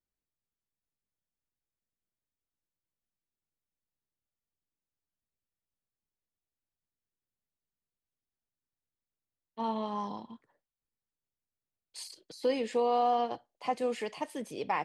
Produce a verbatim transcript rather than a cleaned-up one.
哦，所所以说他就是他自己把